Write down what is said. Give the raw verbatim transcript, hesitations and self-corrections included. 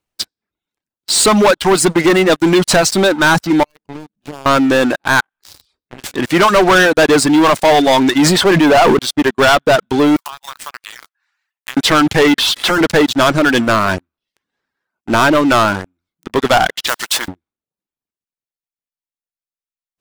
somewhat towards the beginning of the New Testament, Matthew, Mark, Luke, John, then Acts. And if you don't know where that is and you want to follow along, the easiest way to do that would just be to grab that blue Bible in front of you and turn page turn to page nine oh nine. nine oh nine, the book of Acts, chapter two.